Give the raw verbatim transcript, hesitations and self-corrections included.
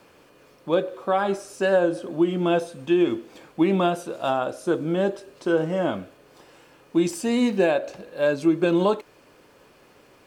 What Christ says we must do. We must uh, submit to Him. We see that as we've been looking